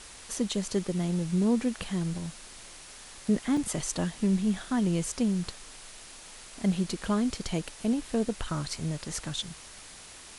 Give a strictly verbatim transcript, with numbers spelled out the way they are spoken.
suggested the name of Mildred Campbell, an ancestor whom he highly esteemed, and he declined to take any further part in the discussion.